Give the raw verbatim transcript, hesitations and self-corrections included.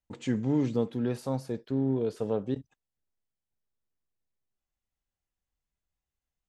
Donc, tu bouges dans tous les sens et tout, euh, ça va vite.